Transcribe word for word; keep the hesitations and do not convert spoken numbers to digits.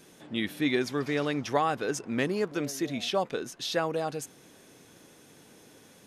New figures revealing drivers, many of them city shoppers, shelled out a